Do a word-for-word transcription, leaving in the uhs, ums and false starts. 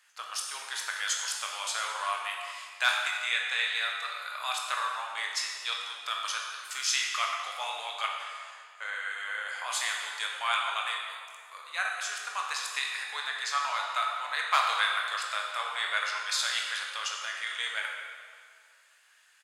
tämmöistä julkista keskustelua seuraa, niin tähtitieteilijät, astronomit, sitten jotkut tämmöiset fysiikan, kovan luokan öö, asiantuntijat maailmalla, niin systemaattisesti he kuitenkin sanoo, että on epätodennäköistä, että universumissa ihmiset olisivat jotenkin yliver...